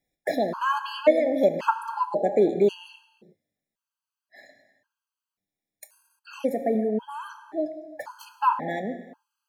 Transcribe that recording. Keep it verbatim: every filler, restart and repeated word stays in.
ของก็ยังเห็นปกติดีจะไปรู้พวกนั้น